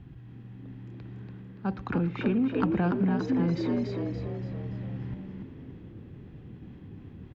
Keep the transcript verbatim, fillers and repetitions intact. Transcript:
открой фильм обратная связь